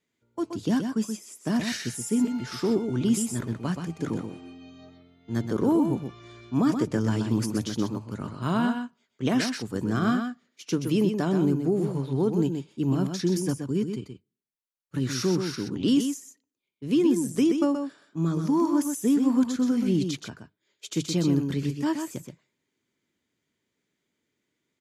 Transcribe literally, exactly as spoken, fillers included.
От якось старший син пішов у ліс нарубати дров. На дорогу мати дала йому смачного пирога, пляшку вина, щоб він там не був голодний і мав чим запити. Прийшовши у ліс, він здибав малого сивого чоловічка, що чемно привітався